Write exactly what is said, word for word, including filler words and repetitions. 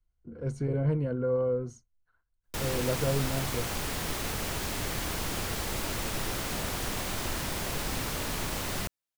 Estuvieron genial los, eh, las adivinanzas.